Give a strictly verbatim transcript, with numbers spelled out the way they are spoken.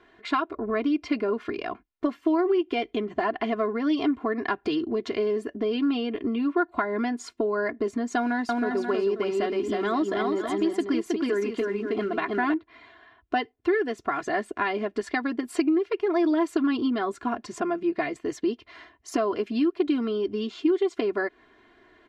workshop ready to go for you. Before we get into that, I have a really important update, which is they made new requirements for business owners for the way they send emails, and it's basically a security thing in the background. But through this process, I have discovered that significantly less of my emails got to some of you guys this week. So if you could do me the hugest favor,